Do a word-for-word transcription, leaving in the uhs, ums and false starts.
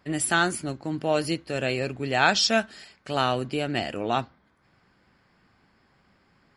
renesansnog kompozitora i orguljaša Claudia Merula.